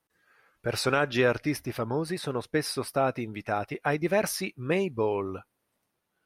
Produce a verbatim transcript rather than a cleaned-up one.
Personaggi e artisti famosi sono spesso stati invitati ai diversi May Ball.